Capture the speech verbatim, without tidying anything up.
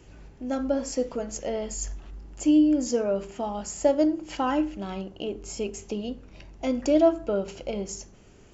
Number sequence is T zero four seven five nine eight six D and date of birth is